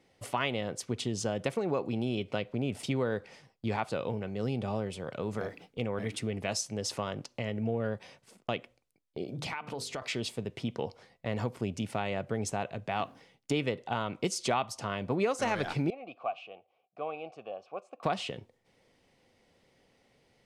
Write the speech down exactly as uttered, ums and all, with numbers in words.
finance, which is uh, definitely what we need. Like we need fewer, you have to own a million dollars or over right. in order right. to invest in this fund, and more like capital structures for the people. And hopefully DeFi uh, brings that about. David, um, it's jobs time, but we also oh, have yeah. a community question going into this. What's the question?